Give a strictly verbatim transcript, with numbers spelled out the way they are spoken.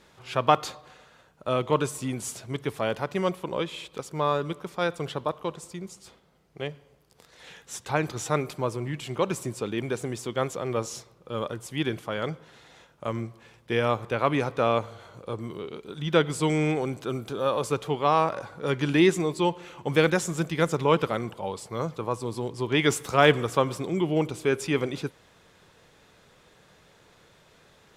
Schabbat-Gottesdienst äh, mitgefeiert. Hat jemand von euch das mal mitgefeiert, so einen Schabbat-Gottesdienst? Nee? Es ist total interessant, mal so einen jüdischen Gottesdienst zu erleben. Der ist nämlich so ganz anders, äh, als wir den feiern. Ähm, der, der Rabbi hat da ähm, Lieder gesungen und, und äh, aus der Tora äh, gelesen und so. Und währenddessen sind die ganze Zeit Leute rein und raus. Ne? Da war so, so, so reges Treiben. Das war ein bisschen ungewohnt. Das wäre jetzt hier, wenn ich jetzt